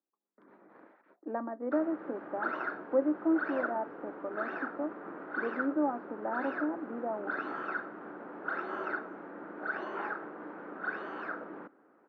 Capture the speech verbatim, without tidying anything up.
La madera de seca puede considerarse ecológico debido a su larga vida útil.